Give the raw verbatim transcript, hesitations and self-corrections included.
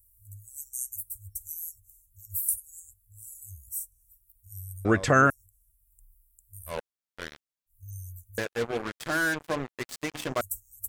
Return. Oh, it will return from extinction by